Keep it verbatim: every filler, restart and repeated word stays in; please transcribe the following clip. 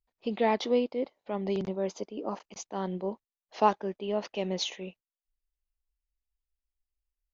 He graduated from the University of Istanbul, Faculty of Chemistry.